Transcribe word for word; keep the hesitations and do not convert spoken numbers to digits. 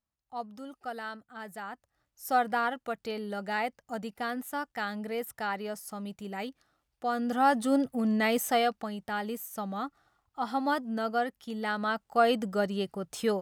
अब्दुल कलाम आजाद, सरदार पटेललगायत अधिकांश काङ्ग्रेस कार्य समितिलाई पन्ध्र जुन उन्नाइस सय पैँतालिससम्म अहमदनगर किल्लामा कैद गरिएको थियो।